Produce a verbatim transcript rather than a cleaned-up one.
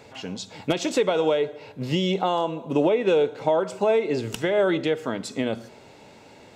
And I should say, by the way, the, um, the way the cards play is very different in a